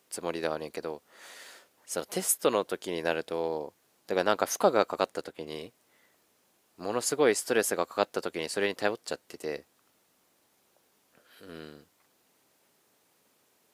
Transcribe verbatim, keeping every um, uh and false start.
つもりではあるんやけど、そのテストの時になると、だからなんか負荷がかかった時に、ものすごいストレスがかかった時にそれに頼っちゃってて、うん